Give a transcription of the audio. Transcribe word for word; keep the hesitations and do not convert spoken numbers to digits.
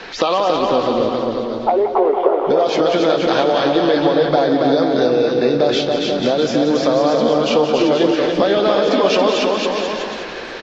سلام علیکم خدمتتون. علیکم السلام. ببخشید من چون هماهنگی مهمانی بعدی بودم به این بخش نرسیدیم. سلام علیکم شما خوشحالیم. من یادم رفت با شما